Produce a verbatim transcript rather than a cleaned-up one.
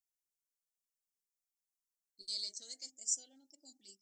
Y el hecho de que estés solo no te complica.